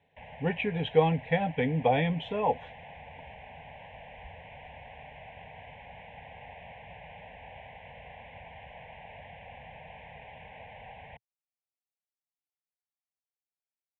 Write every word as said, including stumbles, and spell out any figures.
Richard has gone camping by himself.